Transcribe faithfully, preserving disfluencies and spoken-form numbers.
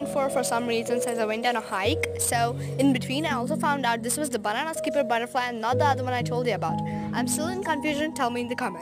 For for some reasons as I went on a hike. So in between I also found out this was the banana skipper butterfly and not the other one I told you about. I'm still in confusion. Tell me in the comments.